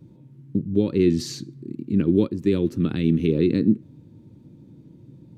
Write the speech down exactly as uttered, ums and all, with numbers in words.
what is, you know, what is the ultimate aim here? And